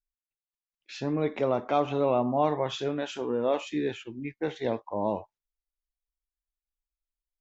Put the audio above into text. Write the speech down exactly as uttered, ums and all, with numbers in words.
Sembla que la causa de la mort va ser una sobredosi de somnífers i alcohol.